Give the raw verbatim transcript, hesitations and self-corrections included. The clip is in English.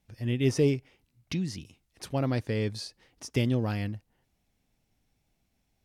And it is a doozy. It's one of my faves. It's Daniel Ryan.